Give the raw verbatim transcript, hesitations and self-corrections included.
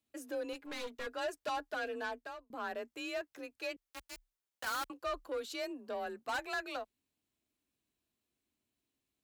S धोनीक मेळटकच तो तरणाटो भारतीय क्रिकेट सामको खोशयेन धोलपाक लागलो.